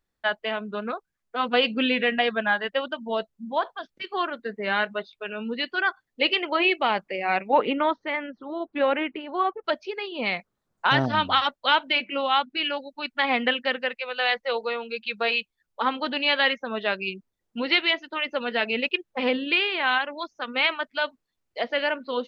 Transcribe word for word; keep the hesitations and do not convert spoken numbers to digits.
जाते हम दोनों, तो भाई गुल्ली डंडा ही बना देते। वो तो बहुत बहुत मस्तीखोर होते थे यार बचपन में, मुझे तो ना। लेकिन वही बात है यार, वो इनोसेंस, वो प्योरिटी, वो अभी बची नहीं है। आज हाँ। हम आप आप देख लो, आप भी लोगों को इतना हैंडल कर करके मतलब ऐसे हो गए होंगे कि भाई हमको दुनियादारी समझ आ गई। मुझे भी ऐसे थोड़ी समझ आ गई, लेकिन पहले यार वो समय मतलब, ऐसे अगर हम सोच